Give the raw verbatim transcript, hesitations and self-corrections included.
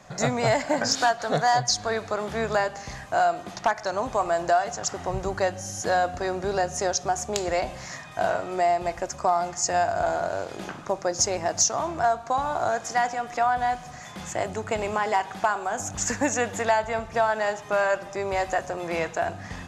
Dy mijë e shtatëmbëdhjetë po ju përmbyllet, të paktën unë po mendoj, që ashtu po m'duket po ju mbyllet si është mas miri me këtë këngë që po pëlqehet shumë, po cilat janë planet, se dukeni ma larkë pamës, kështu që cilat janë planet për dy mijë e tetëmbëdhjetën.